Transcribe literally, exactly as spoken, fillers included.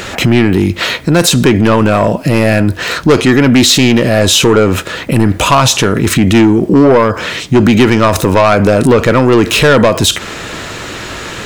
community, and that's a big no-no. And look, you're going to be seen as sort of an imposter if you do, or you'll be giving off the vibe that, look, I don't really care about this